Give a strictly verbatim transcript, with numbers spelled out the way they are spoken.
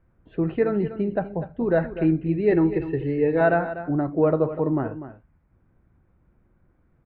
surgieron distintas posturas que impidieron que se llegara a un acuerdo formal.